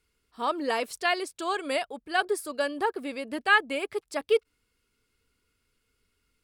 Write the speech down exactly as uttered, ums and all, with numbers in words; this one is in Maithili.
हम लाइफस्टाइल स्टोरमे उपलब्ध सुगन्धक विविधता देखि चकित छी।